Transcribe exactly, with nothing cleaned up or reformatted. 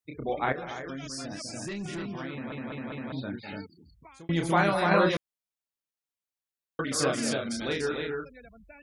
Irish Spring scent zings your brain. So when you finally, finally thirty-seven later, later